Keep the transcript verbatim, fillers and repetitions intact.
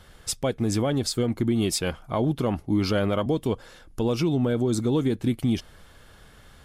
спать на диване в своем кабинете, а утром, уезжая на работу, положил у моего изголовья три книжки.